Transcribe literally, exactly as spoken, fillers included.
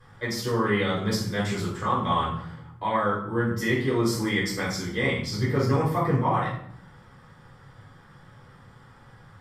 story, uh, The Misadventures of Tron Bonne, are ridiculously expensive games. It's because no one fucking bought it.